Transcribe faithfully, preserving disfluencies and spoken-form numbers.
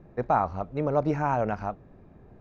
หรือเปล่าครับนี่มันรอบที่ห้าแล้วนะครับ